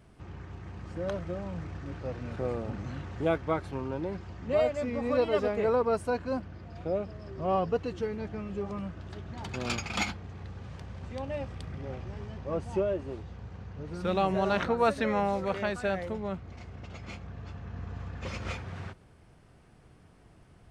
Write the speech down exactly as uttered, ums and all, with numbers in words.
Sevdim yukarıya. Yak baksın ne? Ne ne bu konuda jangala basakın. Ha? Ha, bete çayına kanıcı bana. Ha. Siyone. O siyazı. Selamünaleyküm Vasim ama bakhay saat خوبه.